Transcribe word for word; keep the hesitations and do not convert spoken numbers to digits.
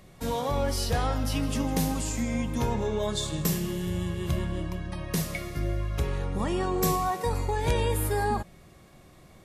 我想清楚许多往事，我有我的灰色。